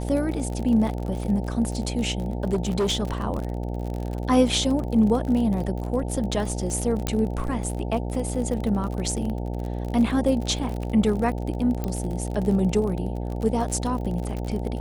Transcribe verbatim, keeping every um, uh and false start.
Third is to be met with in the constitution of the judicial power. I have shown in what manner the courts of justice serve to repress the excesses of democracy, and how they check and direct the impulses of the majority without stopping its activity.